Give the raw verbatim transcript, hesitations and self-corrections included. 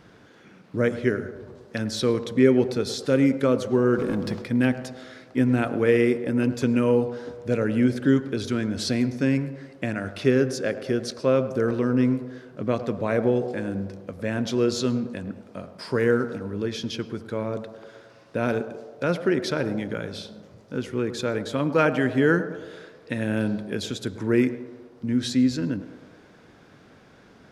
right here. And so to be able to study God's Word and to connect in that way, and then to know that our youth group is doing the same thing, and our kids at Kids Club, they're learning about the Bible and evangelism and uh, prayer and a relationship with God. That that's pretty exciting, you guys. That's really exciting. So I'm glad you're here, and it's just a great new season. And